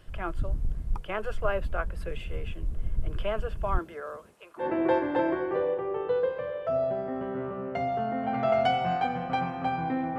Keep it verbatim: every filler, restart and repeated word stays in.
Council, Kansas Livestock Association, and Kansas Farm Bureau Incorporated.